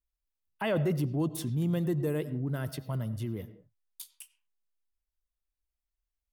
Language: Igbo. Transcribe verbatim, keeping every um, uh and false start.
Ayodeji bụ otu n'ime ndị dere iwu na-achịkwa Naịjirịa.